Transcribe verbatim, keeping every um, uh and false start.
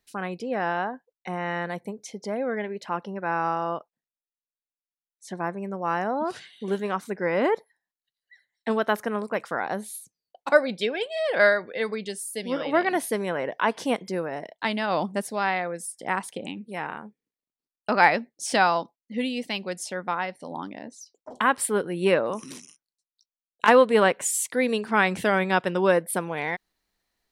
fun idea. And I think today we're going to be talking about surviving in the wild, living off the grid, and what that's going to look like for us. Are we doing it, or are we just simulating? We're, we're going to simulate it. I can't do it. I know. That's why I was asking. Yeah. Okay. So who do you think would survive the longest? Absolutely you. I will be like screaming, crying, throwing up in the woods somewhere.